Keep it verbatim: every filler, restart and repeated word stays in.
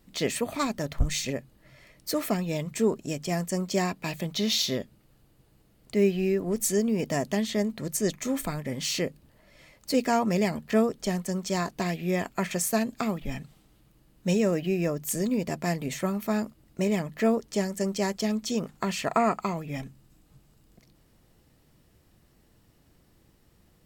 指数化的同时，租房援助也将增加 百分之十。 对于无子女的单身独自租房人士，最高每两周将增加大约二十三澳元。没有育有子女的伴侣双方，每两周将增加将近二十二澳元。